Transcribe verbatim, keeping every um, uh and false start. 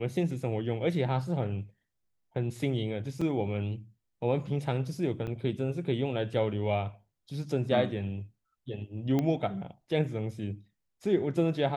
们现实生活用，而且它是很很新颖的，就是我们我们平常就是有可能可以真的是可以用来交流啊，就是增加一嗯点点幽默感啊，这样子东西，所以我真的觉得它